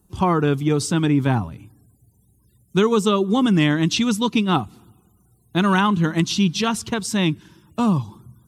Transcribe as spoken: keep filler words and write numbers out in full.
part of Yosemite Valley. There was a woman there, and she was looking up and around her, and she just kept saying, "Oh,